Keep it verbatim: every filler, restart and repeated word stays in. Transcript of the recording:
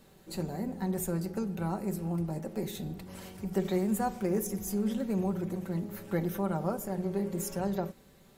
line and a surgical bra is worn by the patient. If the drains are placed, it's usually removed within twenty-four hours and will be discharged after